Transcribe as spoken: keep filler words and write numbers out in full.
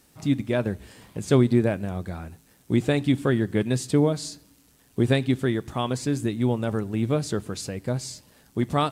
to you together. And so we do that now, God. We thank you for your goodness to us. We thank you for your promises that you will never leave us or forsake us. We pro-